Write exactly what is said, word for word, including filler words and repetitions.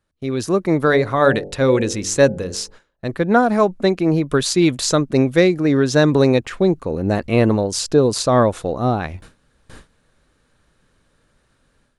He was looking very hard at Toad as he said this, and could not help thinking he perceived something vaguely resembling a twinkle in that animal's still sorrowful eye.